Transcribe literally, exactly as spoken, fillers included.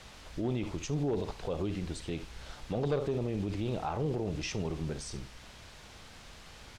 Үүнийг хүчингүй болгох тухай хуулийн төслийг Монгол Ардын намын бүлгийн арван гурван гишүүн өргөн барьсан юм.